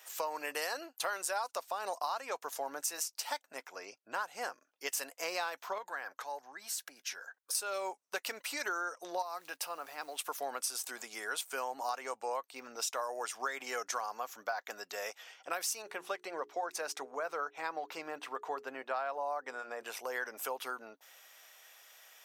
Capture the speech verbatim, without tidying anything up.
Phone it in? Turns out the final audio performance is technically not him. It's an A I program called Respeecher. So the computer logged a ton of Hamill's performances through the years, film, audiobook, even the Star Wars radio drama from back in the day, and I've seen conflicting reports as to whether Hamill came in to record the new dialogue and then they just layered and filtered and...